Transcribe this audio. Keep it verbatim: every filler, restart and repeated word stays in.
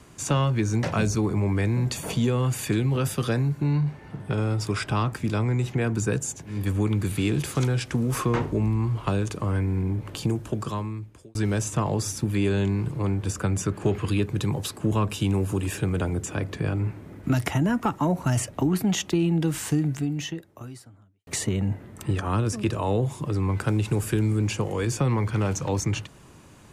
Wir sind also im Moment vier Filmreferenten, äh, so stark wie lange nicht mehr besetzt. Wir wurden gewählt von der Stufe, um halt ein Kinoprogramm pro Semester auszuwählen, und das Ganze kooperiert mit dem Obscura-Kino, wo die Filme dann gezeigt werden. Man kann aber auch als Außenstehender Filmwünsche äußern, habe ich gesehen. Ja, das geht auch. Also man kann nicht nur Filmwünsche äußern, man kann als Außenstehender